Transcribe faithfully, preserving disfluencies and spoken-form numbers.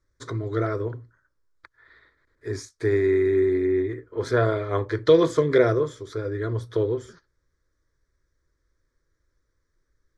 como grado, este, o sea, aunque todos son grados, o sea, digamos todos,